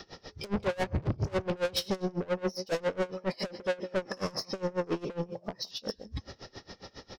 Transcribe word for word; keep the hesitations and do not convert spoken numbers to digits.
Indirect examination, one is generally prohibited from asking the leading question.